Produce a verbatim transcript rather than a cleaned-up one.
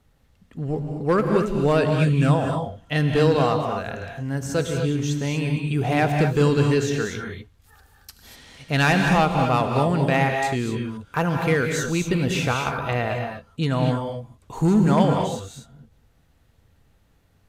work with what you know and build off of that. And that's such a huge thing. You have to build a history. And I'm talking about going back to, I don't care, sweeping the shop at, you know, who knows?